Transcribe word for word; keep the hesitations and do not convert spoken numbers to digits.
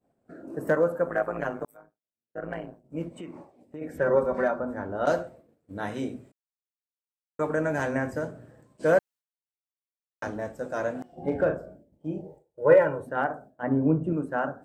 तर सर्वच कपडे आपण घालतो का? तर नाही, निश्चित सर्व कपडे आपण घालत नाही. कपडे न घालण्याचं तर घालण्याचं कारण एकच की वयानुसार आणि उंचीनुसार